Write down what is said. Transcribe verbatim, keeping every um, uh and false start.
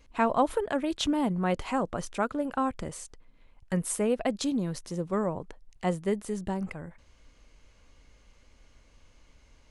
How often a rich man might help a struggling artist and save a genius to the world, as did this banker.